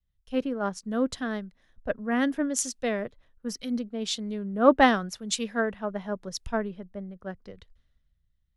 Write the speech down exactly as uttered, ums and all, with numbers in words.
Katy lost no time, but ran for Missus Barrett, whose indignation knew no bounds when she heard how the helpless party had been neglected.